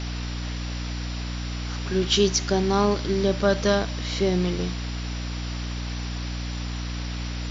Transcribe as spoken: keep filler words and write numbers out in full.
включить канал ляпота фэмили